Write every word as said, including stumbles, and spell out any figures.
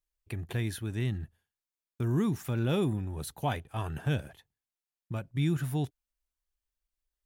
taken place within. The roof alone was quite unhurt, but beautiful